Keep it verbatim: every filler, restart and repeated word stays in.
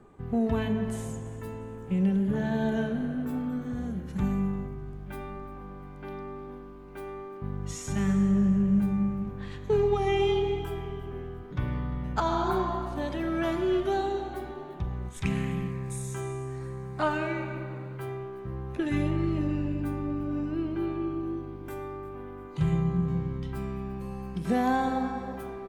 Once in a love some way over the rainbow skies are blue and the